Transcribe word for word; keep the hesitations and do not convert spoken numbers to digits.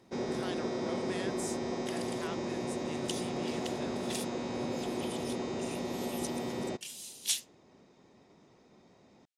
kind of romance that happens in T V and film.